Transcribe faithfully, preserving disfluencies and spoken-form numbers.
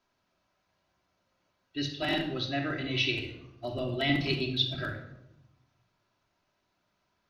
This plan was never initiated, although land takings occurred.